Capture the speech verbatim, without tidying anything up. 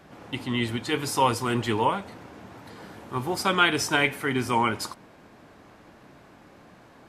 You can use whichever size lens you like. I've also made a snag-free design. It's